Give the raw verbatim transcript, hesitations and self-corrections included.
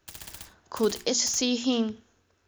could it see him.